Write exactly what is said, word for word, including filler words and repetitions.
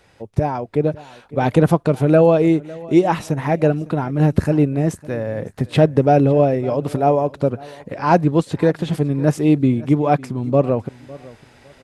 وبتاع وكده. وبعد كده افكر في اللي هو ايه، ايه احسن حاجه انا ممكن اعملها تخلي الناس ت- تتشد بقى اللي هو يقعدوا في القهوه اكتر. قعد يبص كده اكتشف ان الناس ايه بيجيبوا اكل من بره وكده.